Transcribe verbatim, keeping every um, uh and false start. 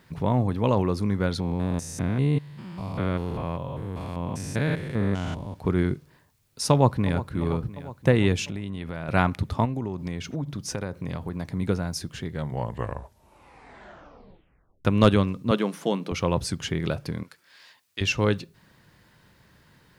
van, hogy valahol az univerzum akkor ő szavak nélkül, teljes lényével rám tud hangolódni, és úgy tud szeretni, ahogy nekem igazán szükségem van rá. Tehát nagyon, nagyon fontos alapszükségletünk. És hogy